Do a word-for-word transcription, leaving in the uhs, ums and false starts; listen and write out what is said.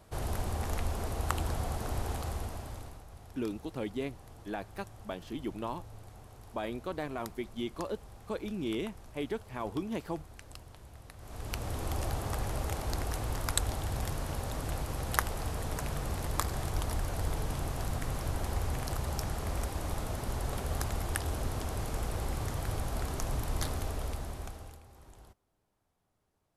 Lượng của thời gian là cách bạn sử dụng nó. Bạn có đang làm việc gì có ích, có ý nghĩa hay rất hào hứng hay không?